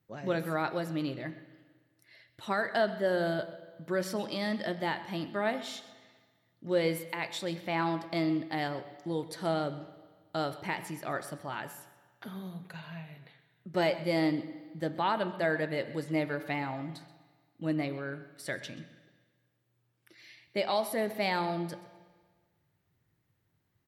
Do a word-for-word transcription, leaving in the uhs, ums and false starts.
Was. What a garage was me neither. Part of the bristle end of that paintbrush was actually found in a little tub of Patsy's art supplies. Oh, God. But then the bottom third of it was never found when they were searching. They also found